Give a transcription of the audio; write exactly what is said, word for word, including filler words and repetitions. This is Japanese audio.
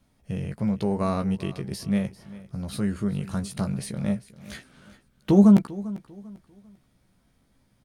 えー、この動画見ていてですね、あのそういう風に感じたんですよね。動画の